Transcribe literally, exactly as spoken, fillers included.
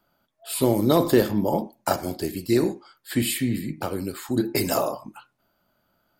Son enterrement, à Montevideo, fut suivi par une foule énorme.